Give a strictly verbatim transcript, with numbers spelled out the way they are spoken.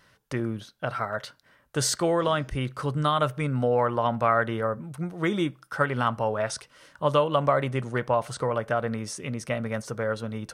dude at heart. The scoreline, Pete, could not have been more Lombardi or really Curly Lampo-esque. Although Lombardi did rip off a score like that in his in his game against the Bears when he